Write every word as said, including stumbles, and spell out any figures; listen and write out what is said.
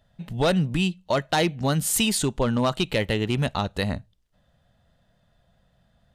One B और type one सी supernova की category में आते हैं।